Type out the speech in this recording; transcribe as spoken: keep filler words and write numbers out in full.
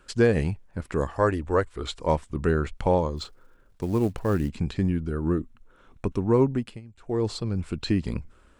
Next day, after a hearty breakfast off the bear's paws, the little party continued their route, but the road became toilsome and fatiguing.